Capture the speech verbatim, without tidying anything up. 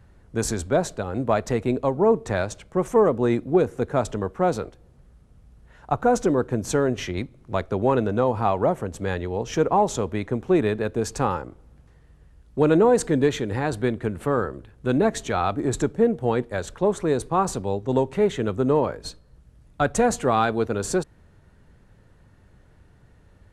This is best done by taking a road test, preferably with the customer present. A customer concern sheet, like the one in the know-how reference manual, should also be completed at this time. When a noise condition has been confirmed, the next job is to pinpoint as closely as possible the location of the noise. A test drive with an assistant